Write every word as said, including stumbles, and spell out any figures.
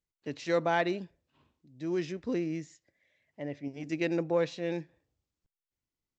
It's your body. Do as you please. And if you need to get an abortion,